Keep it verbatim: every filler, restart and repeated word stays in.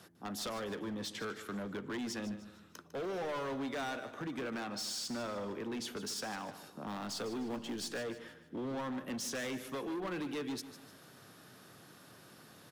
I'm sorry that we missed church for no good reason. Or we got a pretty good amount of snow, at least for the south. Uh, so we want you to stay warm and safe. But we wanted to give you